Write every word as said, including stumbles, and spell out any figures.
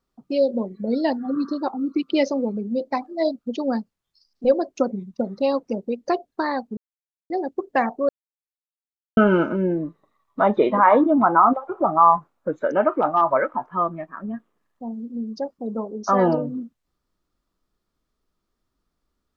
kia bởi mấy lần ông đi thi nọ ông đi thi kia xong rồi mình bị đánh lên. Nói chung là nếu mà chuẩn chuẩn theo kiểu cái cách pha của rất là phức tạp luôn. Ừ, ừm. Mà chị thấy nhưng mà nó nó rất là ngon, thực sự nó rất là ngon và rất là thơm nha Thảo nha. Và mình chắc phải đổi Ừ. sang